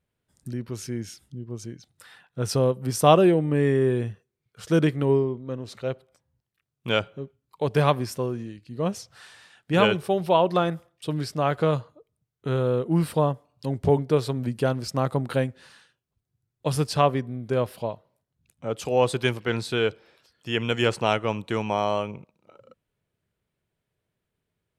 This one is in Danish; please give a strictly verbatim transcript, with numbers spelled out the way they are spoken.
Lige præcis, lige præcis. Altså, vi starter jo med slet ikke noget manuskript. Ja. Og det har vi stadig ikke, ikke også? Vi har ja. en form for outline, som vi snakker øh, ud fra. Nogle punkter, som vi gerne vil snakke omkring. Og så tager vi den derfra. Jeg tror også, at i den forbindelse, de emner, vi har snakket om, det er jo meget